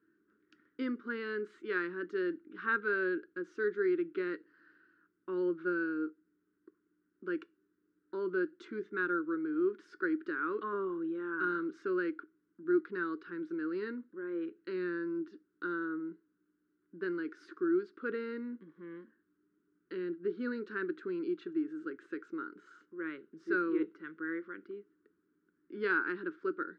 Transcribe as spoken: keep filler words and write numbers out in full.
Implants. Yeah, I had to have a, a surgery to get all the, like, all the tooth matter removed, scraped out. Oh, yeah. Um, so, like, root canal times a million. Right. And um, then, like, screws put in. Mm-hmm. And the healing time between each of these is, like, six months. Right. So, so you had temporary front teeth? Yeah, I had a flipper.